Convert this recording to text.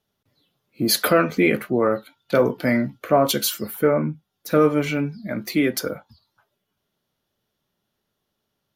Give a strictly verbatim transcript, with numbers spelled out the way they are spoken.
He is currently at work developing projects for film, television and theatre.